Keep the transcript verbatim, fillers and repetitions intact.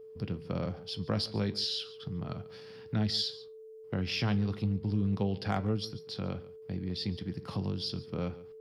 a bit of uh, some breastplates, some uh, nice, very shiny-looking blue and gold tabards that uh, maybe seem to be the colors of uh,